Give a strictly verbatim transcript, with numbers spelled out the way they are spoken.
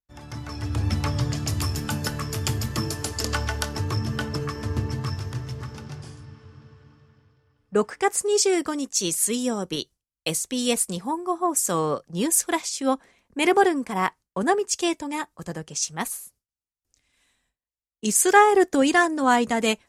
ろくがつにじゅうごにち水曜日、エスビーエス 日本語放送ニュースフラッシュをメルボルンから尾道ケイトがお届けします。イスラエルとイランの間で